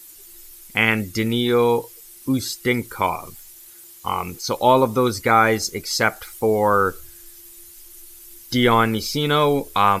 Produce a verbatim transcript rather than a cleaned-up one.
and Danil Ustinkov. Um, so all of those guys except for Dionysino um,